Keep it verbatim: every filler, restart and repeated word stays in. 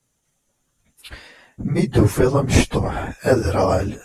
Mi d-tufiḍ amecṭuḥ adṛɣal